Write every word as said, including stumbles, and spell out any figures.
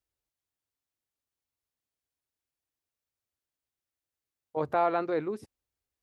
¿O estás hablando de Lucy?